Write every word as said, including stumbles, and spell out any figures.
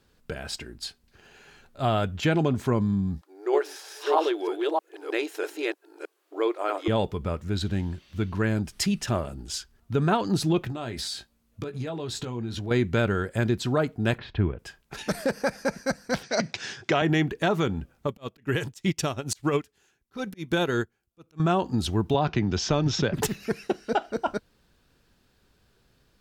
Bastards. Uh, gentleman from North Hollywood, Nathan, wrote on Yelp about visiting the Grand Tetons. The mountains look nice, but Yellowstone is way better, and it's right next to it. Guy named Evan about the Grand Tetons wrote, could be better, but the mountains were blocking the sunset.